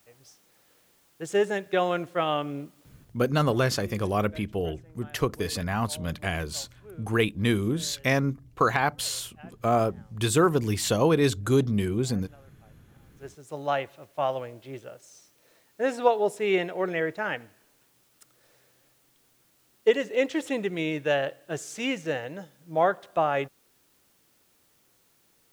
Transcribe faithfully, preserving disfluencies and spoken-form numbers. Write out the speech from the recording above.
This isn't going from... But nonetheless, I think a lot of people took this announcement as great news, and perhaps uh, deservedly so. It is good news. And this is the life of following Jesus. And this is what we'll see in ordinary time. It is interesting to me that a season marked by